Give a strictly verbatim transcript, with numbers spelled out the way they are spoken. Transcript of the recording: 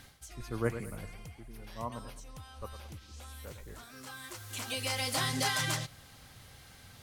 These are recognized, including the nominate subspecies described here. Can you get it done, done?